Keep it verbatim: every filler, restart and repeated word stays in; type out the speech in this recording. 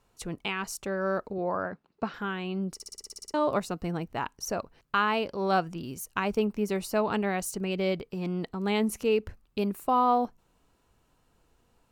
to an aster or behind or something like that. So I love these. I think these are so underestimated in a landscape in fall.